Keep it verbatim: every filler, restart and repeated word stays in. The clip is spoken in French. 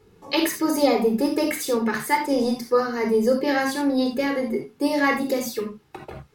exposés à des détections par satellite, voire à des opérations militaires d'éradication.